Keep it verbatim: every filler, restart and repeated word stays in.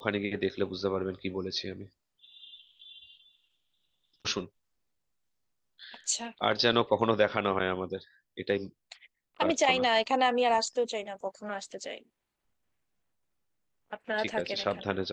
ওখানে গিয়ে দেখলে বুঝতে পারবেন কি বলেছি আমি। শুন, আচ্ছা, আর যেন কখনো দেখা না হয় আমাদের, এটাই আমি চাই প্রার্থনা। না, এখানে আমি আর আসতেও চাই না, কখনো আসতে চাই না। আপনারা ঠিক আছে, থাকেন এখানে। সাবধানে